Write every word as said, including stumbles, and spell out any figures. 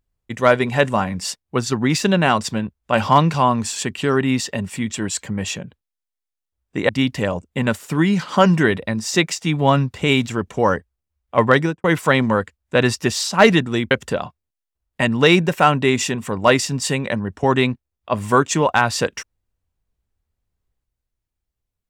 Driving headlines was the recent announcement by Hong Kong's Securities and Futures Commission. They detailed in a three hundred sixty-one page report a regulatory framework that is decidedly crypto and laid the foundation for licensing and reporting of virtual asset.